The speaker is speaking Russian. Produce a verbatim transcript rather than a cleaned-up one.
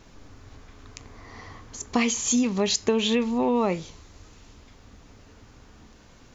спасибо что живой